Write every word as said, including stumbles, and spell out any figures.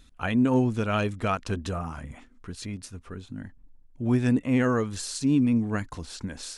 "I know that I've got to die," proceeds the prisoner, with an air of seeming recklessness.